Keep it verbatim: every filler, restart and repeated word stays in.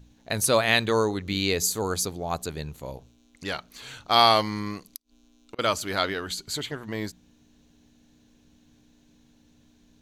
And so Andor would be a source of lots of info. Yeah. Um, what else do we have here? We're searching for menus.